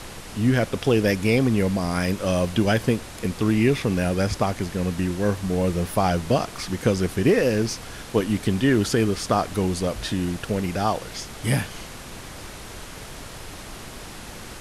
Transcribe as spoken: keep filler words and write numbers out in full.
you have to play that game in your mind of, do I think in three years from now that stock is going to be worth more than five bucks? Because if it is, what you can do, say the stock goes up to twenty dollars. Yeah.